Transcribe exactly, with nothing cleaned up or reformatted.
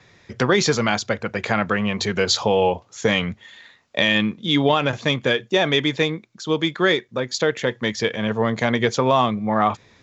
the racism aspect that they kind of bring into this whole thing. And you want to think that, yeah, maybe things will be great, like Star Trek makes it, and everyone kind of gets along more often